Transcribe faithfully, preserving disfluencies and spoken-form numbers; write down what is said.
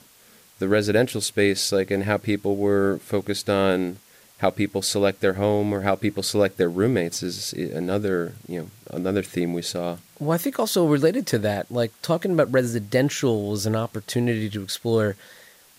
the residential space, like, and how people were focused on how people select their home or how people select their roommates is another, you know, another theme we saw. Well, I think also related to that, like talking about residential was an opportunity to explore